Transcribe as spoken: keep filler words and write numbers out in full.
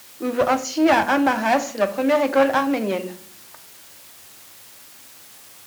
ouvre ainsi à Amaras la première école arménienne.